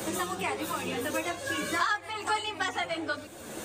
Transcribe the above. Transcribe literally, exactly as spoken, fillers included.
Gusto mo California? तो बेटा pizza बिल्कुल नहीं पसंद इनको।